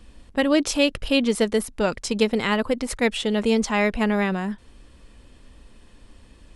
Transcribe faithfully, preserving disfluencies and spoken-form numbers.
but it would take pages of this book to give an adequate description of the entire panorama.